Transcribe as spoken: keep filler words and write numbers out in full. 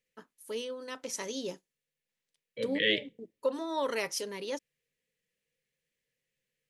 Fue una pesadilla. ¿Tú Ok. cómo reaccionarías?